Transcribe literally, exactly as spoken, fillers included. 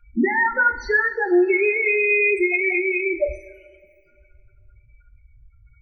never should believe.